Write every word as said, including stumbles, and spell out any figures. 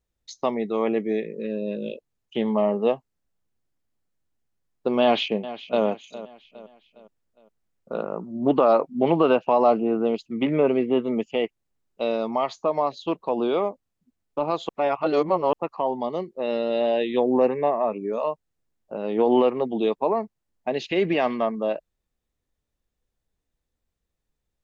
Usta mıydı? Öyle bir e, film vardı. The Martian. Evet. E, bu da bunu da defalarca izlemiştim. Bilmiyorum izledim mi şey. e, Mars'ta mahsur kalıyor. Daha sonra Hal Orman orada kalmanın e, yollarını arıyor. E, yollarını buluyor falan. Hani şey bir yandan da